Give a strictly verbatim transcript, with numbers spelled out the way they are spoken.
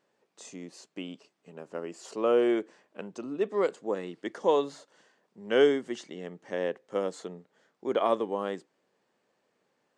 to speak in a very slow and deliberate way, because no visually impaired person would otherwise